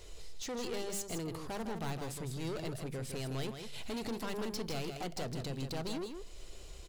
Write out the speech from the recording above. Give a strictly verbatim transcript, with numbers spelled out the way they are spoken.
Truly is an incredible Bible for you and for your family, and you can find one today at w w w